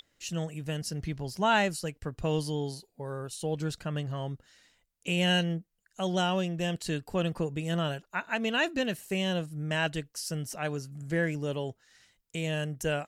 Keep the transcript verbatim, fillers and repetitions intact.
events in people's lives, like proposals or soldiers coming home, and allowing them to quote unquote be in on it. I, I mean, I've been a fan of magic since I was very little, and uh,